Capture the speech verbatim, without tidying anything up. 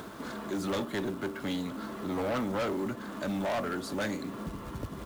is located between Lorne Road and Lauders Lane.